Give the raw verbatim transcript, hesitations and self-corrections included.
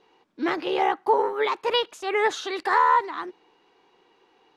Man kan göra coola tricks i rutschkanan.